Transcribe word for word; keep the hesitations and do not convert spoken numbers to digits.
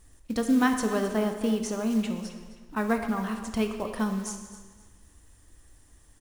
It doesn't matter whether they are thieves or angels. I reckon I'll have to take what comes.